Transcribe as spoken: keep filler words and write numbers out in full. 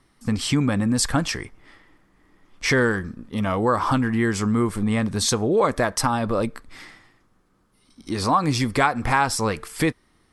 than human in this country. Sure, you know, we're a hundred years removed from the end of the Civil War at that time, but like, as long as you've gotten past like fifty